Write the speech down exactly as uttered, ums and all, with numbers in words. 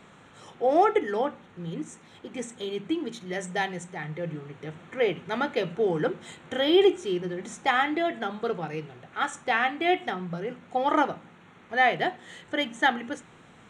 Odd lot means it is anything which less than a standard unit of trade. നമുക്ക് എപ്പോഴും trade ചെയ്യുന്നത് ഒരു standard number പറയുന്നുണ്ട്. ആ സ്റ്റാൻഡേർഡ് നമ്പറിൽ കുറവ്, അതായത് ഫോർ എക്സാമ്പിൾ ഇപ്പോൾ